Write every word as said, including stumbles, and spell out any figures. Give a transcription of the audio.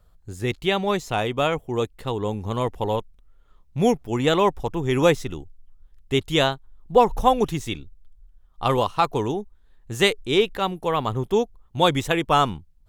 যেতিয়া মই চাইবাৰ সুৰক্ষা উলংঘনৰ ফলত মোৰ পৰিয়ালৰ ফটো হেৰুৱাইছিলো তেতিয়া বৰ খং উঠিছিল আৰু আশা কৰোঁ যে এই কাম কৰা মানুহটোক মই বিচাৰি পাম।